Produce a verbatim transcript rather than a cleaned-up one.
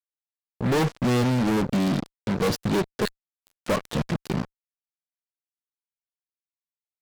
Both men will be investigated for trafficking.